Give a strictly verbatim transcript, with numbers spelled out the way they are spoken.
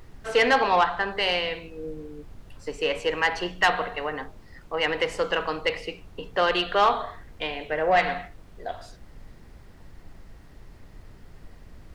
Siendo como bastante, no sé si decir machista, porque bueno, obviamente es otro contexto histórico, eh, pero bueno, los